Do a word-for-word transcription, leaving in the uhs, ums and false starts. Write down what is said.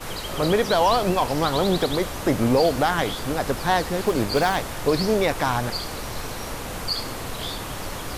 มันไม่ได้แปลว่ามึงออกกำลังแล้วมึงจะไม่ติดโรคได้มึงอาจจะแพร่เชื้อให้คนอื่นก็ได้โดยที่ไม่มีอาการอ่ะ